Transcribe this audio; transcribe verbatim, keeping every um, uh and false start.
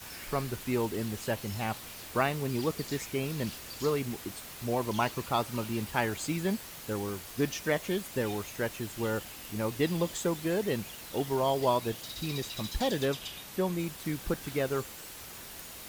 from the field in the second half. Brian, when you look at this game, and really it's more of a microcosm of the entire season, there were good stretches, there were stretches where, you know, didn't look so good, and overall, while the team is competitive, still need to put together